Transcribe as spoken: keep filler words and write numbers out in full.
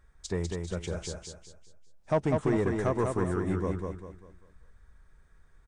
stage such as helping create a cover for your ebook,